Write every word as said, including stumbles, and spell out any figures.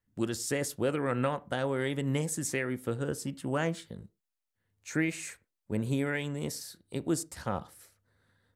would assess whether or not they were even necessary for her situation. Trish, when hearing this, it was tough,